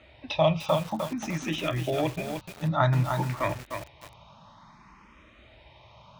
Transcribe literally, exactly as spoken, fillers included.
Dann verpuppen sie sich am Boden in einem Puppen.